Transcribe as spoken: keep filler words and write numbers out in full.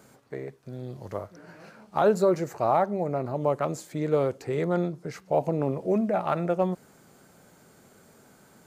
beten oder all solche Fragen. Und dann haben wir ganz viele Themen besprochen und unter anderem